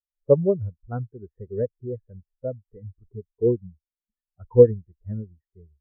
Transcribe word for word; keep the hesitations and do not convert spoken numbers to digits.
Someone had planted a cigarette case and stabbed to implicate Gordon, according to Kennedy's theory.